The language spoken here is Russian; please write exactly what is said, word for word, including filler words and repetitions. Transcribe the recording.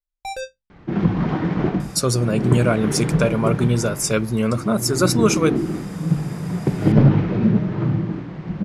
Созванная Генеральным секретарем Организации Объединенных Наций, заслуживает